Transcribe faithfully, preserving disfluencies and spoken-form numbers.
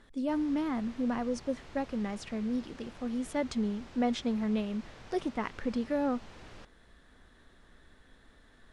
The young man whom I was with recognized her immediately, for he said to me, mentioning her name, "Look at that pretty girl."